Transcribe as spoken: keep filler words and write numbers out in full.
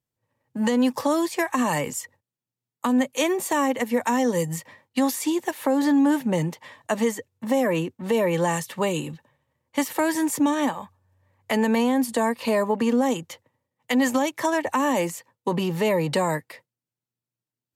Then you close your eyes. On the inside of your eyelids, you'll see the frozen movement of his very, very last wave, his frozen smile, and the man's dark hair will be light, and his light-colored eyes will be very dark.